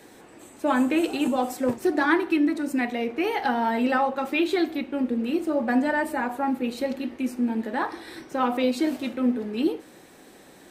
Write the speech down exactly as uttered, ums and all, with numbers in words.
So అంతే ఈ box లో. సో దాని కింద చూసినట్లయితే ఇలా ఒక ఫేషియల్ కిట్ ఉంటుంది. So Banjara saffron facial kit తీసుకున్నాను కదా, సో ఆ ఫేషియల్ కిట్ ఉంటుంది.